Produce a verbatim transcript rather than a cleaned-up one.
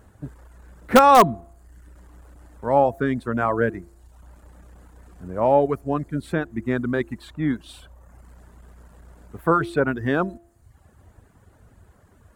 Come! For all things are now ready. And they all with one consent began to make excuse. The first said unto him,